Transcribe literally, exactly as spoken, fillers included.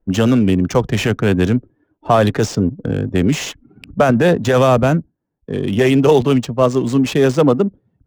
Canım benim, çok teşekkür ederim, harikasın, eee, demiş. Ben de cevaben, eee, yayında olduğum için fazla uzun bir şey yazamadım.